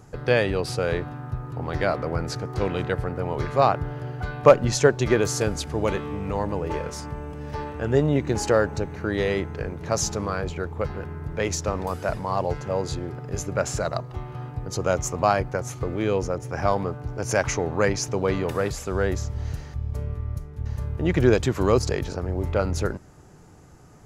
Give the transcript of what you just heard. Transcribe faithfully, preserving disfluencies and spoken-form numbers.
a day, you'll say, oh my God, the wind's totally different than what we thought. But you start to get a sense for what it normally is. And then you can start to create and customize your equipment based on what that model tells you is the best setup. And so that's the bike, that's the wheels, that's the helmet, that's the actual race, the way you'll race the race. And you can do that too for road stages. I mean, we've done certain